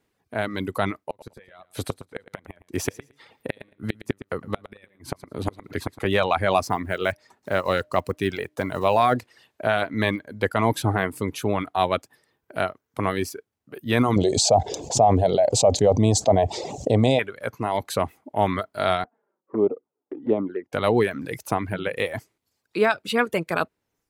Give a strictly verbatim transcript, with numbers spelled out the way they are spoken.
Eh, men du kan också säga förstås att öppenhet i sig är en viktig värdering som, som liksom ska gälla hela samhället eh, och öka på tilliten överlag. Eh, men det kan också ha en funktion av att eh, på något vis genomlysa samhället så att vi åtminstone är medvetna också om eh, hur jämlikt eller ojämlikt samhället är. Jag själv tänker att